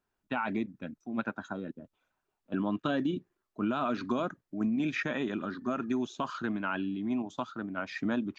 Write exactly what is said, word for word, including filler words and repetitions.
ممتعة جدا فوق ما تتخيل يعني. المنطقة دي كلها أشجار، والنيل شاقي الأشجار دي، والصخر من على اليمين وصخر من على الشمال،